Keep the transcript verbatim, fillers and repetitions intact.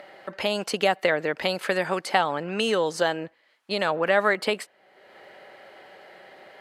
paying to get there. They're paying for their hotel and meals and, you know, whatever it takes